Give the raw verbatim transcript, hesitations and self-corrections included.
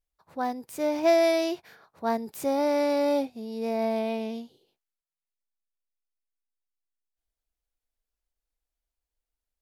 one day, one day.